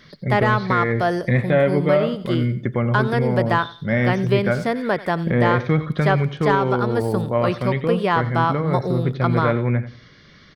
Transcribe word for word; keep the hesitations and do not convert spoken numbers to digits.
Entonces, ꯇꯔꯥꯃꯥꯄꯜ en esta época, ꯍꯨꯝꯐꯨꯃꯔꯤꯒꯤ con- tipo en los ꯑꯉꯟꯕꯗ últimos meses y tal, convention eh, ꯃꯇꯝꯗ estuve escuchando ꯆꯞ mucho ꯆꯥꯕ ꯑꯃꯁꯨꯡ ꯑꯣꯏꯊꯣꯛꯄ Babasónicos, por ꯌꯥꯕ ejemplo, estuve ꯃꯑꯣꯡ escuchando el ꯑꯃ álbum